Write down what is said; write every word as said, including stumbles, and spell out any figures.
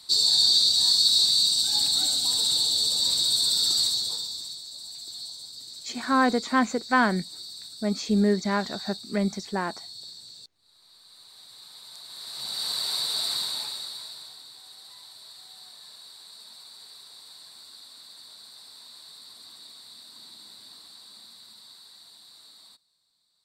She hired a transit van when she moved out of her rented flat.